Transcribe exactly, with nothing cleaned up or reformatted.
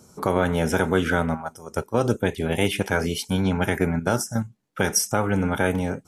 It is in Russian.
Толкование Азербайджаном этого доклада противоречит разъяснениям и рекомендациям, представленным ранее